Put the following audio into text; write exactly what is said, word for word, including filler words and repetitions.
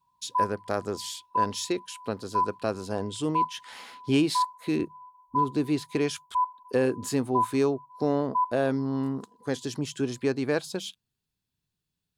adaptadas a anos secos, plantas adaptadas a anos úmidos, e é isso que o David Crespo uh, desenvolveu com, um, com estas misturas biodiversas.